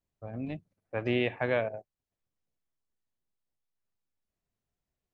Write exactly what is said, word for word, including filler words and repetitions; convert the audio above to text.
فاهمني؟ فدي حاجة.